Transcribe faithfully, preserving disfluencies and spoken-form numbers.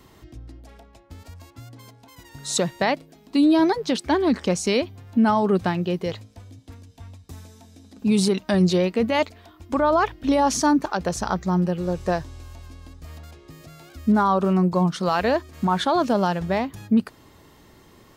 Söhbət dünyanın cırtdan ölkəsi Naurudan gedir. yüz il öncəyə qədər buralar Pliasant adası adlandırılırdı. Naurunun qonşuları Marşal adaları və Mik